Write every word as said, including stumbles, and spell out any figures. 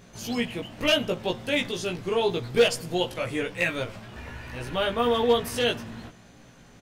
so we can plant the potatoes and grow the best vodka here ever, as my mama once said.